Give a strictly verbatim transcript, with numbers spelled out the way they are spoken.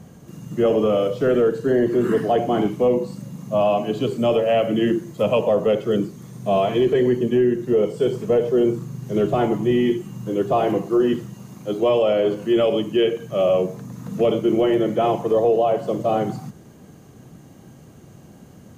be able to share their experiences with like-minded folks. Um, it's just another avenue to help our veterans. Uh, anything we can do to assist the veterans in their time of need, in their time of grief, as well as being able to get uh, what has been weighing them down for their whole life sometimes